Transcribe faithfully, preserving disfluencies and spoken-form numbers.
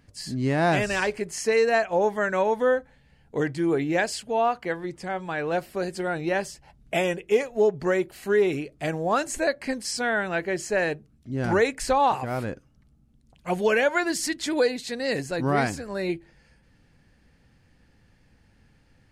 Yes. And I could say that over and over or do a yes walk every time my left foot hits around yes, and it will break free. And once that concern, like I said, yeah. breaks off Got it. of whatever the situation is, like right. recently